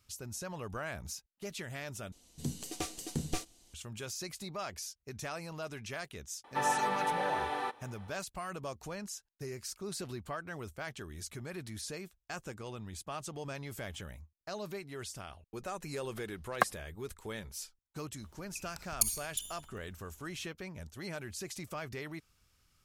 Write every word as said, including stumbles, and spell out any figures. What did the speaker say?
than similar brands. Get your hands on from just sixty bucks, Italian leather jackets, and so much more. And the best part about Quince, they exclusively partner with factories committed to safe, ethical, and responsible manufacturing. Elevate your style without the elevated price tag with Quince. Go to quince.com slash upgrade for free shipping and three sixty-five day re-